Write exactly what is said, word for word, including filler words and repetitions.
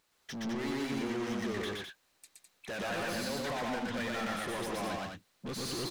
really, really good. That I have no problem playing on our fourth line. Let's, let's